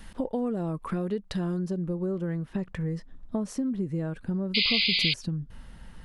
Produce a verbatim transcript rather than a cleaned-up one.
For all our crowded towns and bewildering factories are simply the outcome of the profit system.